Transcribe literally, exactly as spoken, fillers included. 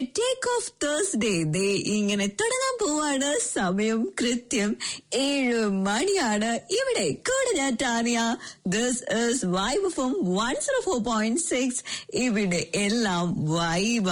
Take off Thursday ദേ ഇങ്ങനെ തുടങ്ങാൻ പോവാണ്. സമയം കൃത്യം ഏഴ് മണിയാണ്. ഇവിടെ കൂടെ ഞാൻ Tanya. This is vibe from one zero four point six. ഇവിടെ എല്ലാം വൈബ്.